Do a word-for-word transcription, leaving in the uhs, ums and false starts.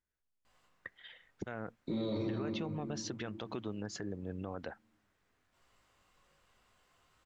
فدلوقتي هما بس بينتقدوا الناس اللي من النوع ده.